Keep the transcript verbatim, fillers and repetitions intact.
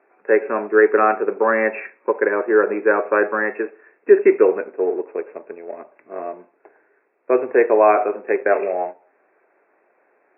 Take some, drape it onto the branch, hook it out here on these outside branches. Just keep building it until it looks like something you want. Um, doesn't take a lot, doesn't take that long.